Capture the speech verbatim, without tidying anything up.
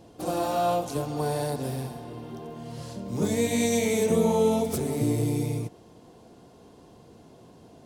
Плав для мене миру.